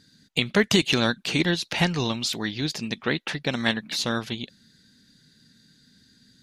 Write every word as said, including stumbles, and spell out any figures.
In particular, Cator's pendulums were used in the Great Trigonometric Survey.